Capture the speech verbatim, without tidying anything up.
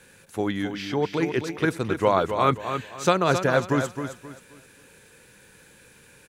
For you, for you shortly, shortly, it's Cliff and the Drive home. So nice to have Bruce... Bruce